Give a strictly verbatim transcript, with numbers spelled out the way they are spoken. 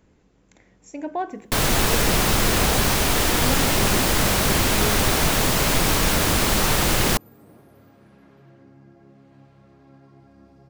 Singapore did